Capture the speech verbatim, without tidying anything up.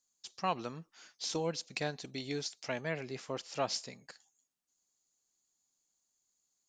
Problem, swords began to be used primarily for thrusting.